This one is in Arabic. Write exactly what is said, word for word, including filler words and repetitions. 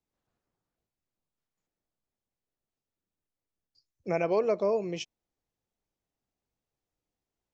ما انا بقول لك اهو مش